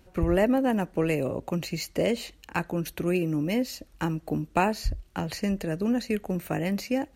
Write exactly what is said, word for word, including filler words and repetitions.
El problema de Napoleó consisteix a construir només amb compàs al centre d'una circumferència